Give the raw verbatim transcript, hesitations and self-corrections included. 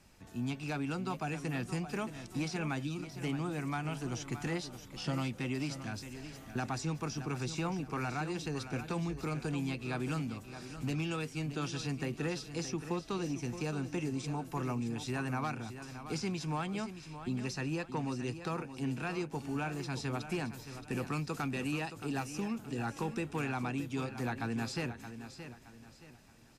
Iñaki Gabilondo aparece en el centro y es el mayor de nueve hermanos, de los que tres son hoy periodistas. La pasión por su profesión y por la radio se despertó muy pronto en Iñaki Gabilondo. De mil novecientos sesenta y tres es su foto de licenciado en periodismo por la Universidad de Navarra. Ese mismo año ingresaría como director en Radio Popular de San Sebastián, pero pronto cambiaría el azul de la COPE por el amarillo de la cadena SER.